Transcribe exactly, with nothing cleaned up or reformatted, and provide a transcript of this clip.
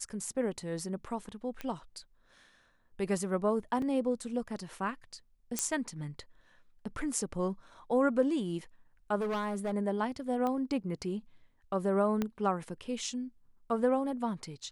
conspirators in a profitable plot, because they were both unable to look at a fact, a sentiment, a principle, or a belief otherwise than in the light of their own dignity, of their own glorification, of their own advantage.